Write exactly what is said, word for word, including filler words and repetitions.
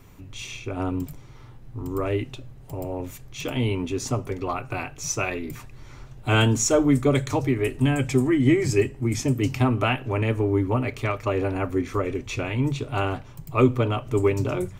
um, rate of change or something like that. Save. And so we've got a copy of it. Now to reuse it, we simply come back whenever we want to calculate an average rate of change, uh, open up the window,